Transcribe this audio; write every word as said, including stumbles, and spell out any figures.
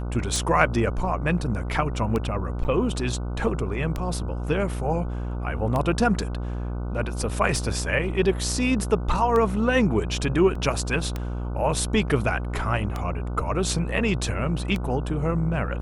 To describe the apartment and the couch on which I reposed is totally impossible. Therefore, I will not attempt it. Let it suffice to say, it exceeds the power of language to do it justice, or speak of that kind-hearted goddess in any terms equal to her merit.